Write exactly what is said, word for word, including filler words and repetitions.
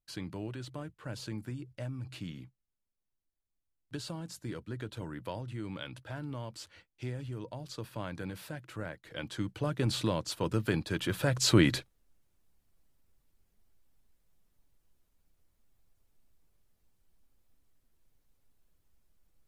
mixing board is by pressing the M key. Besides the obligatory volume and pan knobs, here you'll also find an effect rack and two plug-in slots for the Vintage Effect Suite.